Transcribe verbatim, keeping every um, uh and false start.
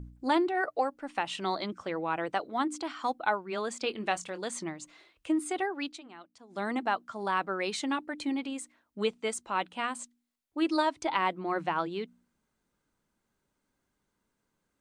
Lender or professional in Clearwater that wants to help our real estate investor listeners, consider reaching out to learn about collaboration opportunities with this podcast. We'd love to add more value